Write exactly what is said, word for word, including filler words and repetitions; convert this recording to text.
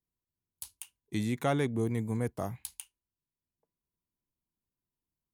ìyíkálẹ̀gbẹ́ onígun mẹ́ta